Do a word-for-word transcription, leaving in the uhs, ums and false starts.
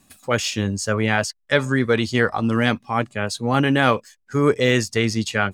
questions that we ask everybody here on the Ramp podcast. We want to know, who is Daisy Chung?